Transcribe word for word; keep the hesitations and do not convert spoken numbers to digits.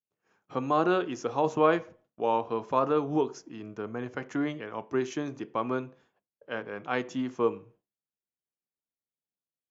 Her mother is a housewife, while her father works in the manufacturing and operations department at an I T firm.